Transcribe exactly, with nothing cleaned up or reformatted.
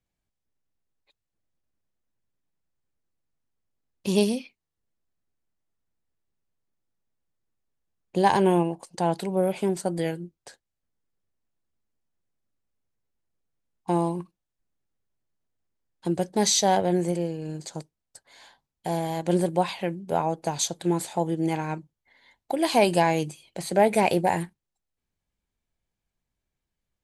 ايه. لا، انا كنت على طول بروح يوم صد رد. اه. انا بتمشى، بنزل شط. آه بنزل بحر، بقعد على الشط مع صحابي بنلعب. كل حاجة عادي، بس برجع ايه بقى.